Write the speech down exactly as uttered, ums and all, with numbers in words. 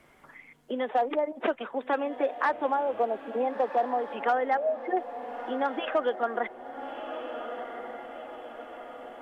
y nos había dicho que justamente ha tomado conocimiento que han modificado el aviso y nos dijo que con respecto